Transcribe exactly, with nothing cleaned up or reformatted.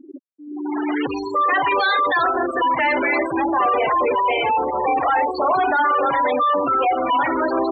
Happy one thousand subscribers na tayo every day. We are so adult na nagsisip.